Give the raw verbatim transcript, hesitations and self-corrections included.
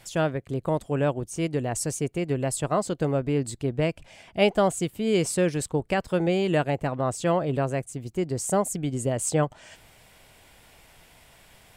avec les contrôleurs routiers de la Société de l'assurance automobile du Québec intensifient, et ce jusqu'au quatre mai, leur intervention et leurs activités de sensibilisation.